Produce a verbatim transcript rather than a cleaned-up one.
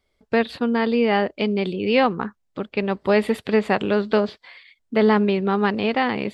personalidad en el idioma, porque no puedes expresar los dos de la misma manera. Es